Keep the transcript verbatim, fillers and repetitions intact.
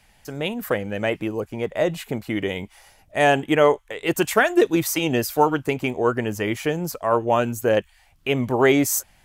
It's a mainframe. They might be looking at edge computing. And, you know, it's a trend that we've seen is forward-thinking organizations are ones that embrace